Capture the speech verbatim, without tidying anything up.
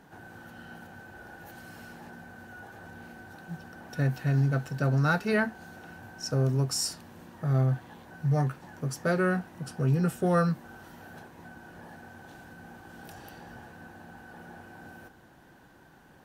Tightening up the double knot here, so it looks uh, more looks better, looks more uniform.